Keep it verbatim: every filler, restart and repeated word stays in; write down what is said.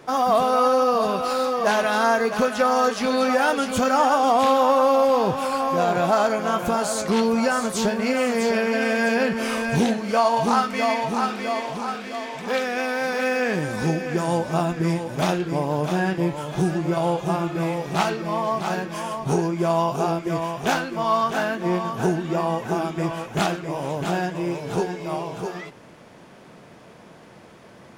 در هر کجا جویم تو را، در هر نفس گویم چنین هویا امین، هویا امین المؤمنین، هویا امین المؤمنین، هویا امین المؤمنین، هویا امین المؤمنین.